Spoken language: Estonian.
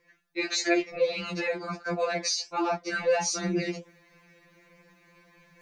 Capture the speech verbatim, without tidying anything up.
Ükskõik viide kokku poleks alati ülesanne.